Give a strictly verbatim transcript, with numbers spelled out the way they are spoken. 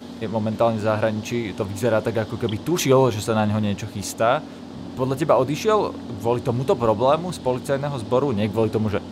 je momentálne v zahraničí, to vyzerá tak, ako keby tušil, že sa na neho niečo chystá. Podľa teba odišiel kvôli tomuto problému z policajného zboru, nie kvôli tomu, že